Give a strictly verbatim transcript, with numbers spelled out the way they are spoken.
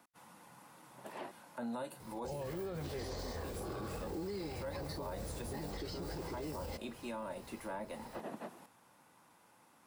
Unlike voice solution, Dragonfly is just an A P I to Dragon.